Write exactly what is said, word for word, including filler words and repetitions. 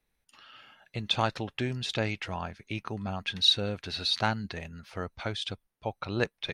Entitled "Doomsday Drive", Eagle Mountain served as a stand-in for a post-apocalyptic